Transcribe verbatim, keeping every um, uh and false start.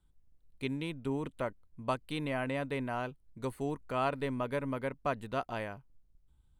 ਕਿੰਨੀ ਦੂਰ ਤੱਕ ਬਾਕੀ ਨਿਆਣਿਆਂ ਦੇ ਨਾਲ ਗ਼ਫੂਰ ਕਾਰ ਦੇ ਮਗਰ ਮਗਰ ਭੱਜਦਾ ਆਇਆ.